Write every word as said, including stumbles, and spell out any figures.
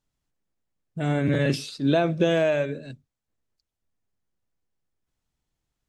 آه ماشي. اللاعب ده